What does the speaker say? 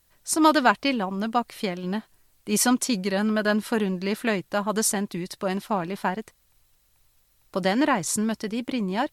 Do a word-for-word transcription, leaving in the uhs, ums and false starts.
som hadde vært i landet bak fjellene, de som tiggeren med den forunderlige fløyta hadde sendt ut på en farlig ferd. På den reisen møtte de Brynjar,